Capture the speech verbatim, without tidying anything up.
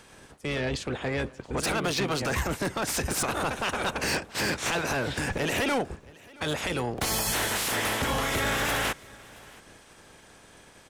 يعيشوا الحياه. بس احنا ما نجيبش حل حل الحلو الحلو